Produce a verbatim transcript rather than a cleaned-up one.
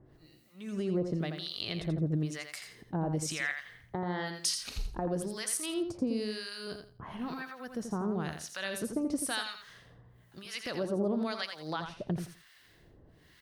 newly written by me in terms of the music uh, this year. And I was listening to, I don't remember what the song was, but I was listening to some music that was a little more like lush and